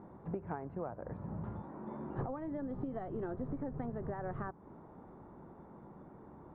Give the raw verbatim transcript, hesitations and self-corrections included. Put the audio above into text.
be kind to others. I wanted them to see that, you know, just because things like that are happening,